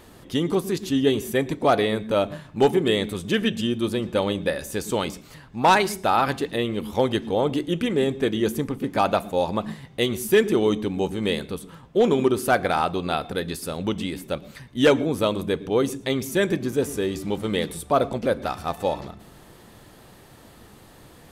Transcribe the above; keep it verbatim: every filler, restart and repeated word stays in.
que consistia em cento e quarenta movimentos, divididos então em dez sessões. Mais tarde, em Hong Kong, Ip Man teria simplificado a forma em cento e oito movimentos, um número sagrado na tradição budista, e alguns anos depois em cento e dezesseis movimentos para completar a forma.